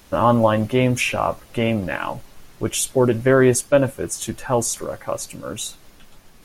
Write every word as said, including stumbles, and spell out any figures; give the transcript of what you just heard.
the online games shop GameNow, which sported various benefits to Telstra customers.